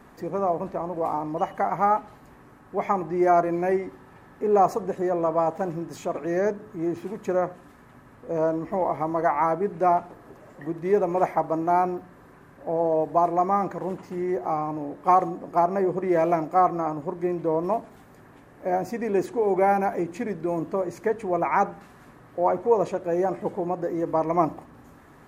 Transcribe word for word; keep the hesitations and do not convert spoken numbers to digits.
tirada runtii anigu aan madax ka ahaa waxaan diyaarinay ilaa saddex iyo labaatan hindi sharciyeed iyo isugu jira muxuu ahaa magacaabidda guddiyada madaxa bannaan oo baarlamaanka runtii aanu qaar qaarna ay hor yaalaan qaarna aanu horgeyn doono sidii la isku ogaana ay jiri doonto schedule cad oo ay ku wada shaqeeyaan xukuumadda iyo baarlamaanku